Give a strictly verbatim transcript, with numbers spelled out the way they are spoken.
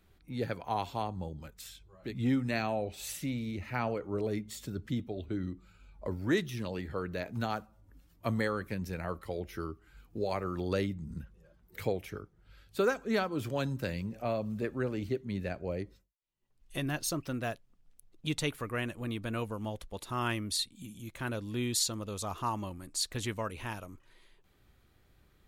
you have aha moments. Right. You now see how it relates to the people who originally heard that, not Americans in our culture, water-laden yeah. culture. So that yeah, it was one thing um, that really hit me that way. And that's something that you take for granted when you've been over multiple times. You, you kind of lose some of those aha moments because you've already had them.